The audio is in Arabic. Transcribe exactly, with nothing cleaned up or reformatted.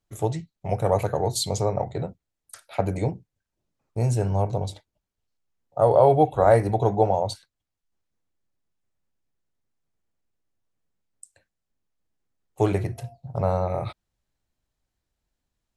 فاضي ممكن ابعت لك على الواتس مثلا او كده، نحدد يوم ننزل النهارده مثلا، او او بكره عادي، بكره الجمعه اصلا. فل جدا. انا